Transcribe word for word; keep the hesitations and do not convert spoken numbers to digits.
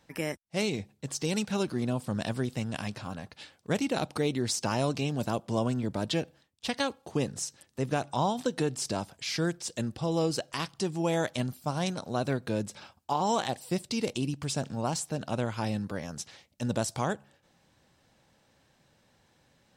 Hey, it's Danny Pellegrino from Everything Iconic. Ready to upgrade your style game without blowing your budget? Check out Quince. They've got all the good stuff, shirts and polos, activewear, and fine leather goods, all at fifty to eighty percent less than other high-end brands. And the best part?